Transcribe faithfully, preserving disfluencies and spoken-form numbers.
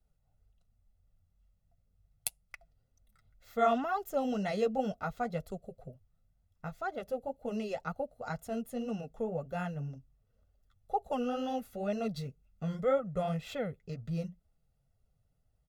From mountain mu na yebon Afadjato Koko. Afadjato Koko no ye akoko atenten no mukro wo Ghana mu. Koko no no fo no gye mbro donhwer ebien.